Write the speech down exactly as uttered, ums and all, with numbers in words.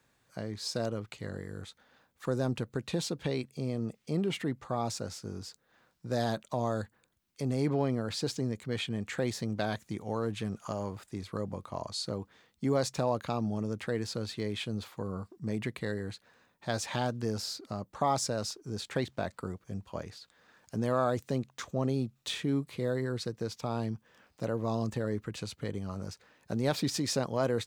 a set of carriers for them to participate in industry processes that are enabling or assisting the Commission in tracing back the origin of these robocalls. So U S Telecom, one of the trade associations for major carriers, has had this uh, process, this traceback group in place. And there are, I think, twenty-two carriers at this time that are voluntarily participating on this. And the F C C sent letters